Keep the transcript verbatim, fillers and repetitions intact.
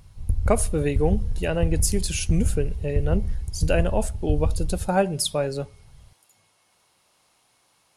Kopfbewegungen, die an ein gezieltes Schnüffeln erinnern, sind eine oft beobachtete Verhaltensweise.